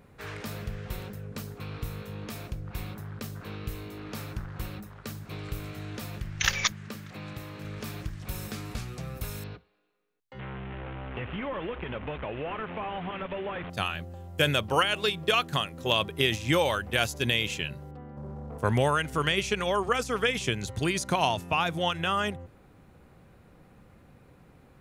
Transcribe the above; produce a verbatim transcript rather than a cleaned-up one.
If you are looking to book a waterfowl hunt of a lifetime, then the Bradley Duck Hunt Club is your destination. For more information or reservations, please call five one nine,